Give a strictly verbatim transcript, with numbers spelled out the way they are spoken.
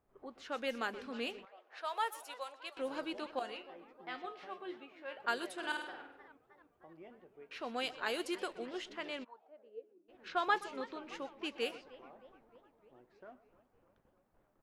উৎসবের মাধ্যমে সমাজ জীবনকে প্রভাবিত করে এমন সকল বিষয়ের আলোচনা সময় আয়োজিত অনুষ্ঠানের মধ্যে দিয়ে সমাজ নতুন শক্তিতে